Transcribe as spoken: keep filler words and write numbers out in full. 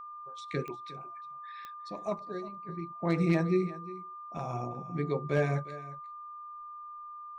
our schedule time. So upgrading can be quite handy. Uh, let me go back.